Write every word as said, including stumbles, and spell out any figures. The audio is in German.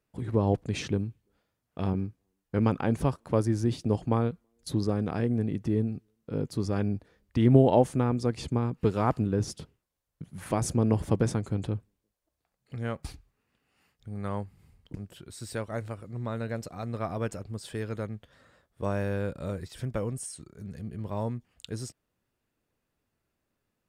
überhaupt nicht schlimm. Ähm, wenn man einfach quasi sich nochmal zu seinen eigenen Ideen, äh, zu seinen Demo-Aufnahmen, sag ich mal, beraten lässt, was man noch verbessern könnte. Ja, genau. Und es ist ja auch einfach nochmal eine ganz andere Arbeitsatmosphäre dann, weil äh, ich finde, bei uns in, im, im Raum ist es